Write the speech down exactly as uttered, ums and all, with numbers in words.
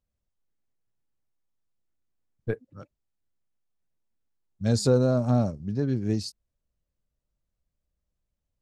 Pe- Mesela ha bir de bir ves-